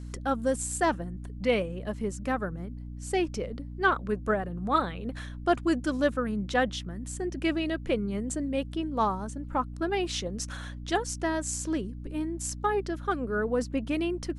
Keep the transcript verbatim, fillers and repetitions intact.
of the seventh day of his government, sated not with bread and wine, but with delivering judgments and giving opinions and making laws and proclamations, just as sleep, in spite of hunger, was beginning to